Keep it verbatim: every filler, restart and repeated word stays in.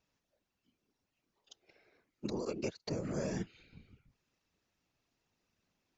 блогер тв